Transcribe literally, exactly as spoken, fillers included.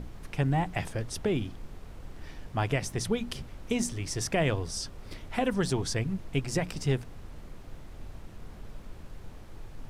can their efforts be? My guest this week is Lisa Scales, Head of Resourcing, Executive